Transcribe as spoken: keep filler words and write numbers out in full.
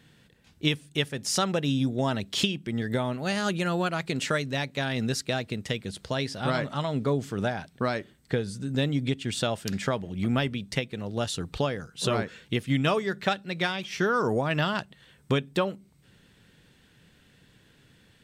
If if it's somebody you want to keep and you're going, well, you know what, I can trade that guy and this guy can take his place, I, right. don't, I don't go for that. Right. Because then you get yourself in trouble. You may be taking a lesser player. So right. if you know you're cutting a guy, sure, why not? But don't